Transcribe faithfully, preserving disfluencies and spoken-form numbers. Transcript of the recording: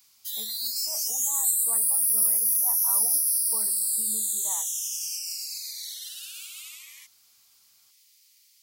Existe una actual controversia aún por dilucidar.